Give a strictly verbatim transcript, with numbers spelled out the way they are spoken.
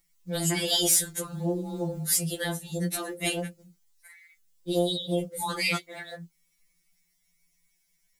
Mas é isso, tô seguindo a vida, tô vivendo. E poder